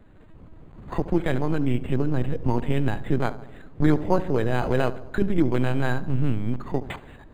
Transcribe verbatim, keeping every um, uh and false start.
เขาพูดกันว่ามันมีเทเบิลเมลเทนน่ะคือแบบวิวโคตรสวยเลยอะเวลาขึ้นไปอยู่บนนั้นนะอือหือ